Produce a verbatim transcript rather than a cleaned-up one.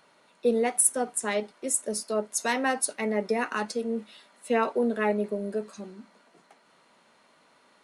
In letzter Zeit ist es dort zweimal zu einer derartigen Verunreinigung gekommen.